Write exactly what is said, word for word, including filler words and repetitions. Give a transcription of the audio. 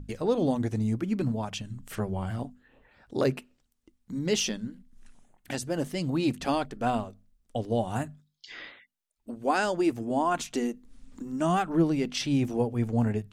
a little longer than you, but you've been watching for a while. Like, mission has been a thing we've talked about a lot. While we've watched it not really achieve what we've wanted it